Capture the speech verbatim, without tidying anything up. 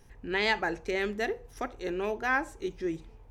nayaɓal temedere foti e nogas e joyi